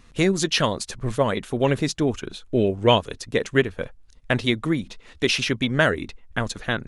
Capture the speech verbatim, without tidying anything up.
Here was a chance to provide for one of his daughters, or rather to get rid of her, and he agreed that she should be married out of hand.